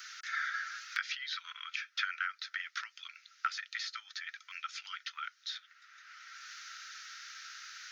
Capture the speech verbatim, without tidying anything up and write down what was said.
The fuselage turned out to be a problem as it distorted under flight loads.